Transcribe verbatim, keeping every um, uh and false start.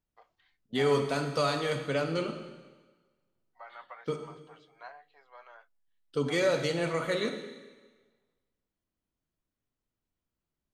Llevo tantos años esperándolo. Van a aparecer más ¿Tú, personajes, van a... ¿tú qué edad tienes, Rogelio?